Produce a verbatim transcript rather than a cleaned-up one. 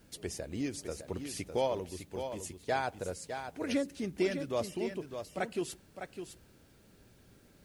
especialistas, por psicólogos, por psiquiatras, por gente que entende do assunto, para que os